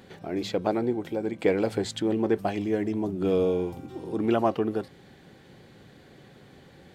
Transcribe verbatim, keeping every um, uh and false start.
आणि शबानाने कुठल्या तरी केरळा फेस्टिवलमध्ये पाहिली आणि मग उर्मिला मातोंडकर